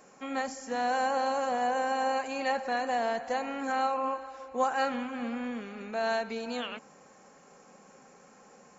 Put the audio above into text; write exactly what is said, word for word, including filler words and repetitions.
أما السائل فلا تنهر وأما بنعمة